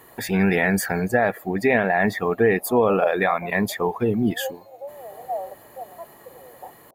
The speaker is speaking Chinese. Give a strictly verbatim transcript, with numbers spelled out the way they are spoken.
行廉曾在福建篮球队做了两年球会秘书。